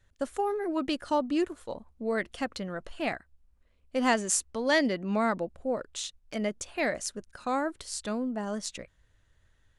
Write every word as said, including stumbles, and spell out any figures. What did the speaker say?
The former would be called beautiful were it kept in repair. It has a splendid marble porch and a terrace with carved stone balustrade.